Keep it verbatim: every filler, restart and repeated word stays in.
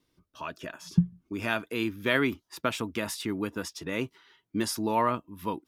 podcast. We have a very special guest here with us today, Miss Laura Vogt.